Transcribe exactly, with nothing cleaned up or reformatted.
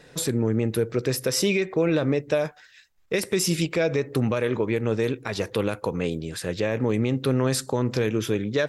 El movimiento de protesta sigue con la meta específica de tumbar el gobierno del Ayatollah Khomeini. O sea, ya el movimiento no es contra el uso del hijab,